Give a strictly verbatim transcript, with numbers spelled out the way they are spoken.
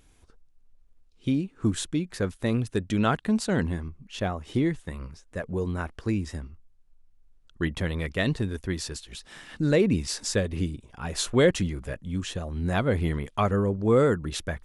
He who speaks of things that do not concern him shall hear things that will not please him. Returning again to the three sisters, "Ladies," said he, "I swear to you that you shall never hear me utter a word respecting